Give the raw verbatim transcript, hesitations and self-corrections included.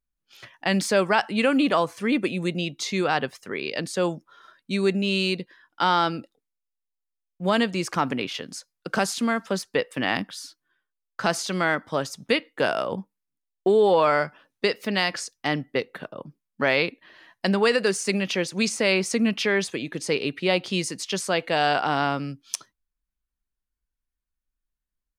And so ra- you don't need all three, but you would need two out of three. And so you would need um, one of these combinations, a customer plus Bitfinex, customer plus BitGo, or Bitfinex and BitGo, right? And the way that those signatures, we say signatures, but you could say A P I keys. It's just like a, um,